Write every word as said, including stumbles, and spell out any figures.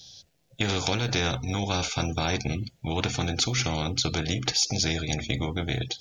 Ihre Rolle der "Nora van Weyden" wurde von den Zuschauern zur beliebtesten Serienfigur gewählt.